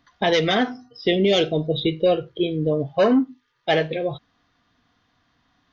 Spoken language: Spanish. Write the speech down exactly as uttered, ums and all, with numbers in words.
Además, se unió al compositor Kim Dong-hoon para trabajar.